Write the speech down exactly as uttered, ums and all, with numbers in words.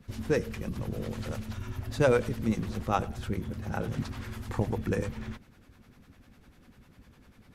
thick in the water. So it means about three battalions, probably